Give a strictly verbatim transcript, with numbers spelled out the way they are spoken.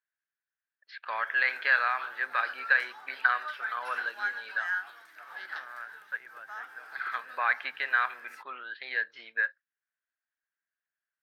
Scotland के अलावा मुझे बाकी का एक भी नाम सुना हुआ लग ही नहीं रहा। हाँ सही बात है एकदम। बाकी के नाम बिल्कुल ही अजीब है।